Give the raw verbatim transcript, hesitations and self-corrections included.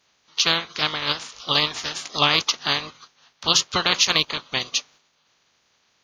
picture cameras, lenses, light and post-production equipment.